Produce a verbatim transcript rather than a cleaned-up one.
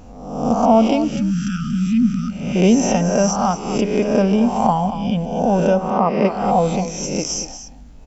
According to rain centers are typically found in older public housing estates.